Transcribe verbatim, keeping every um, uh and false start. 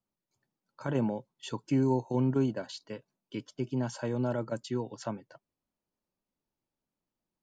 彼も初球を本塁打して劇的なサヨナラ勝ちを収めた。